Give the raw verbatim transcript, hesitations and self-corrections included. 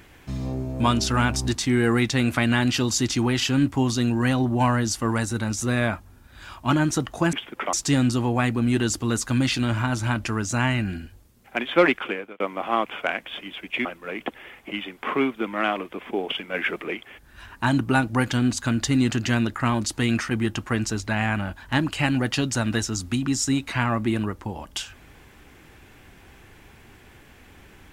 Montserrat's deteriorating financial situation posing real worries for residents there. Unanswered questions over why Bermuda's police commissioner has had to resign. And it's very clear that on the hard facts, he's reduced crime rate, he's improved the morale of the force immeasurably. And Black Britons continue to join the crowds paying tribute to Princess Diana. I'm Ken Richards and this is B B C Caribbean Report.